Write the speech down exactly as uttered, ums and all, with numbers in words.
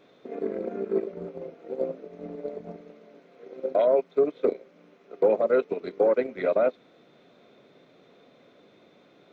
All too soon, the bow hunters will be boarding the Alaska